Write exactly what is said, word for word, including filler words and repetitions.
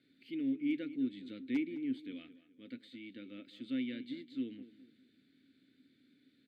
昨日、飯田浩司ザ・デイリーニュースでは、私、飯田が取材や事実をも